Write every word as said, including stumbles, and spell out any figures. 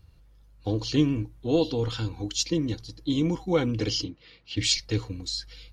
Монголын уул уурхайн хөгжлийн явцад иймэрхүү амьдралын хэвшилтэй хүмүүс